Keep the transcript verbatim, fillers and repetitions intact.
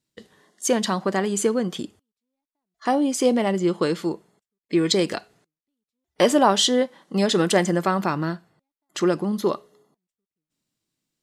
现场回答了一些问题，还有一些没来得及回复，比如这个 S 老师，你有什么赚钱的方法吗？除了工作。